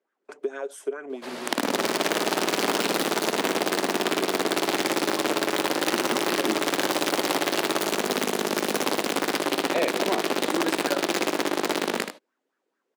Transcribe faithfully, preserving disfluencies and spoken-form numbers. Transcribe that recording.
bir hayat sürer miydi? Evet ama